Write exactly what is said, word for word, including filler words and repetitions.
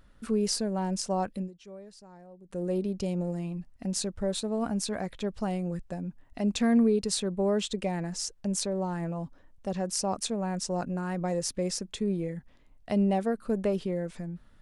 We Sir Lancelot in the Joyous Isle with the Lady Dame Elaine, and Sir Percival and Sir Ector playing with them, and turn we to Sir Bors de Ganis and Sir Lionel, that had sought Sir Lancelot nigh by the space of two year, and never could they hear of him.